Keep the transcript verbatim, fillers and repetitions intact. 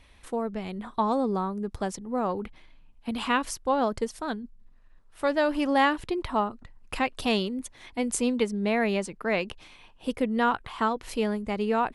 forbeen all along the pleasant road, and half spoiled his fun. For though he laughed and talked, cut canes, and seemed as merry as a grig, he could not help feeling that he ought